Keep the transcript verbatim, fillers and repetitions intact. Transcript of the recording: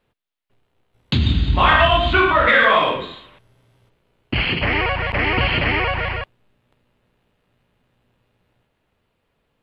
Marvel Superheroes!